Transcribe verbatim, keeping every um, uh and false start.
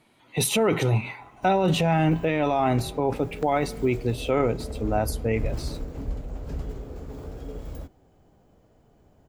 Historically, Allegiant Airlines offered twice-weekly service to Las Vegas.